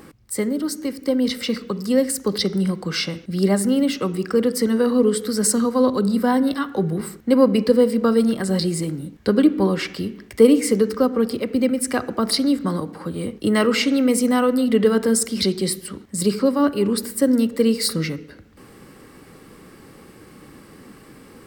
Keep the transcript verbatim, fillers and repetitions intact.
Ceny rostly v téměř všech oddílech spotřebního koše. Výrazněji než obvykle do cenového růstu zasahovalo odívání a obuv nebo bytové vybavení a zařízení. To byly položky, kterých se dotkla protiepidemická opatření v maloobchodě i narušení mezinárodních dodavatelských řetězců. Zrychloval i růst cen některých služeb.